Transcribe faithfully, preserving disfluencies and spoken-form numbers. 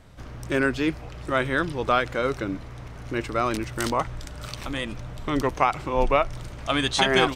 energy right here, a little Diet Coke and Nature Valley Nutrigrain bar. I mean, I'm gonna go pot for a little bit. I mean, the chip in